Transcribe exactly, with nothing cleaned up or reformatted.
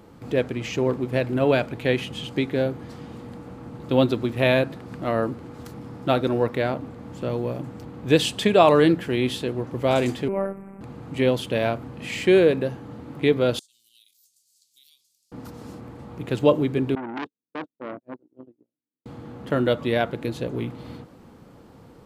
deputies short. We've had no applications to speak of. The ones that we've had are not going to work out. So uh, this two dollar increase that we're providing to our jail staff should give us, because what we've been doing hasn't really turned up the applicants that we